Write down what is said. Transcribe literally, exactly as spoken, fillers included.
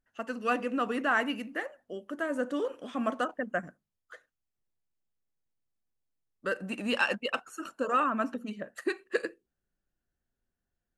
حطيت جواها جبنه بيضه عادي جدا وقطع زيتون وحمرتها وكلتها. ب- دي دي دي اقصى اختراع عملته فيها.